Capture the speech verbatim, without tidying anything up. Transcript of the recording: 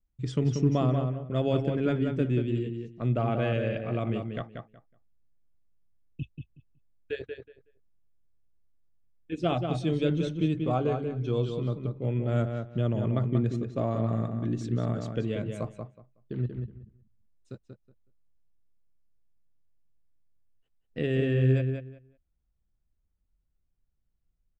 che sono musulmano, una volta nella vita devi andare alla Mecca. Sì, esatto, sì, un viaggio spirituale e religioso, sono andato con eh, mia nonna, quindi è stata una bellissima esperienza. Sì, mi- sì, sì. E